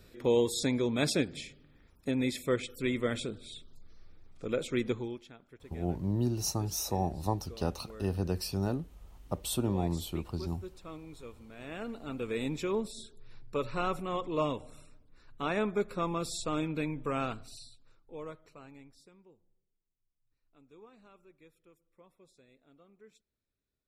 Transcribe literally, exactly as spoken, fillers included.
Paul's single message in these first three verses. But let's read the whole chapter together. Au mille cinq cent vingt-quatre est rédactionnel? Absolument, Monsieur le Président. With the tongues of men and of angels, but have not love, I am become a sounding brass or a clanging cymbal. And though I have the gift of prophecy and understanding,